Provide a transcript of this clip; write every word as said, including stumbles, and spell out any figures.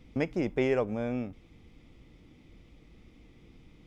ไม่กี่ปีหรอกมึง